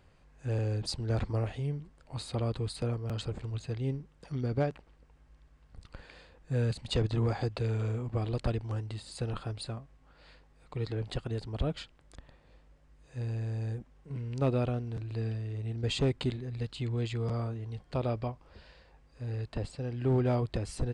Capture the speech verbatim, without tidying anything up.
بسم الله الرحمن الرحيم، والصلاة والسلام على أشرف المرسلين. أما بعد، سميتي عبد الواحد وبعد الله، طالب مهندس السنة الخامسة كلية العلوم التقنية مراكش. نظرا يعني المشاكل التي يواجهها يعني الطلبة تاع السنة الأولى وتاع السنة